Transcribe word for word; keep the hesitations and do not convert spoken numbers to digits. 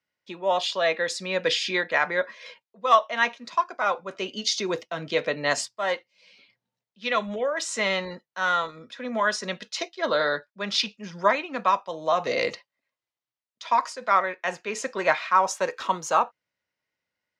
Walschlager, Samia Bashir, Gabriel. Well, and I can talk about what they each do with Ungivenness, but you know, Morrison, um, Toni Morrison in particular, when she's writing about Beloved, talks about it as basically a house that it comes up